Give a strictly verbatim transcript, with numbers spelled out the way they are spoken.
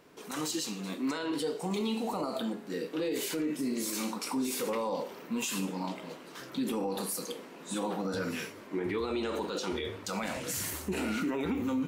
何の指示もない。なんでじゃあコンビニ行こうかなと思ってで一人でなんか聞こえてきたから何してんのかなと思ってで動画を撮ってたから。ヨガコタチャンピオン。ヨガミナコタチャンピオン。邪魔やん俺。